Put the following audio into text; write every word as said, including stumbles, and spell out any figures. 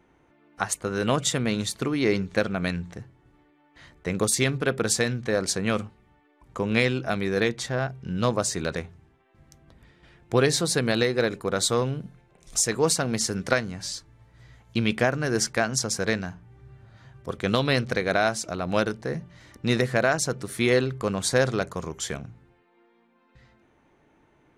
Hasta de noche me instruye internamente. Tengo siempre presente al Señor. Con Él a mi derecha no vacilaré. Por eso se me alegra el corazón, se gozan mis entrañas, y mi carne descansa serena, porque no me entregarás a la muerte, ni dejarás a tu fiel conocer la corrupción.